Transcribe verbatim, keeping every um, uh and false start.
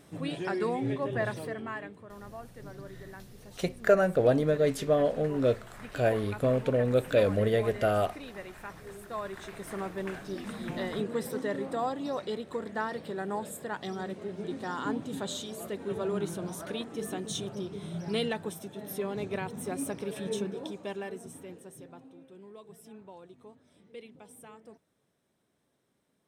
Qui a Dongo per affermare ancora una volta i valori dell'antifascismo. 結果なんかワニメが一番音楽界、熊本の音楽界を盛り上げた。storici che sono avvenuti eh, in questo territorio e ricordare che la nostra è una repubblica antifascista i cui valori sono scritti e sanciti nella Costituzione grazie al sacrificio di chi per la resistenza si è battuto in un luogo simbolico per il passato.